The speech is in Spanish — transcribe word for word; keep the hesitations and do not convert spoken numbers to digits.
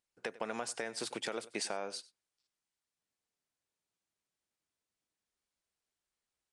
te pone más tenso escuchar las pisadas.